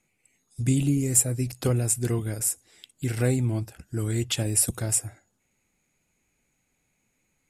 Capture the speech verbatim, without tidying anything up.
Billy es adicto a las drogas y Raymond lo echa de su casa.